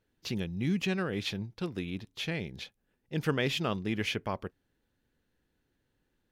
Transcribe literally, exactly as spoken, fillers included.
teaching a new generation to lead change. Information on leadership opportunities